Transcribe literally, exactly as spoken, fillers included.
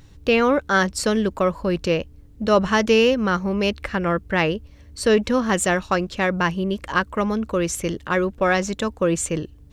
তেওঁৰ আঠজন লোকৰ সৈতে দভাদেয়ে মাহোমেদ খানৰ প্ৰায় চৈধ্য হাজাৰ সংখ্যাৰ বাহিনীক আক্ৰমণ কৰিছিল আৰু পৰাজিত কৰিছিল।